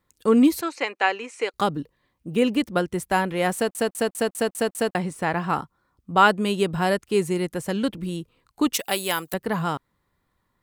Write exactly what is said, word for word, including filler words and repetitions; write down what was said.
انیس سو سینتالیس سے قبل گلگت بلتستان ریاست کا حصہ رہا بعد میں یہ بھارت کے زیر تسلط بھی کچھ ایام تک رہا۔